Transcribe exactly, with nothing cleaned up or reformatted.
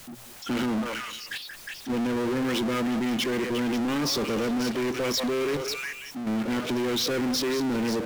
Um, when there were rumors about me being traded for Randy Moss, I thought that might be a possibility. Uh, after the oh seven season, I never